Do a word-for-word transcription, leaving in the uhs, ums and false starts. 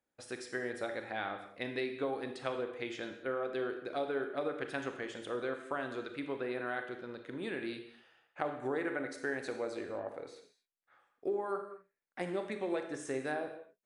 best experience I could have, and they go and tell their patient, their other, the other, other potential patients or their friends or the people they interact with in the community, how great of an experience it was at your office. Or I know people like to say that,